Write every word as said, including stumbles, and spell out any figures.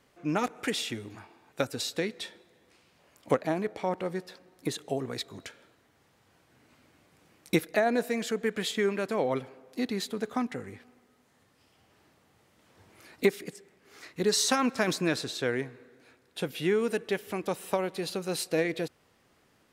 Not presume that the state or any part of it is always good. If anything should be presumed at all, it is to the contrary. If it, it is sometimes necessary to view the different authorities of the state as